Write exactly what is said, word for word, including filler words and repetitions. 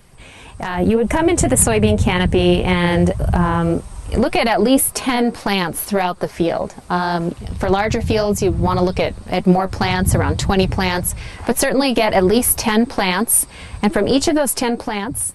Uh, you would come into the soybean canopy and um, look at at least ten plants throughout the field. Um, for larger fields, you want to look at, at more plants, around twenty plants, but certainly get at least ten plants. And from each of those ten plants,